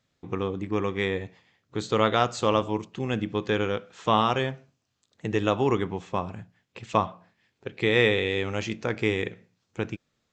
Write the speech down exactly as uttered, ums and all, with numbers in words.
quello- di quello che questo ragazzo ha la fortuna di poter fare e del lavoro che può fare, che fa, perché è una città che praticamente